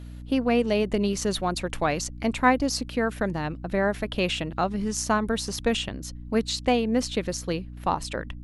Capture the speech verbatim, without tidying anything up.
He waylaid the nieces once or twice and tried to secure from them a verification of his somber suspicions, which they mischievously fostered.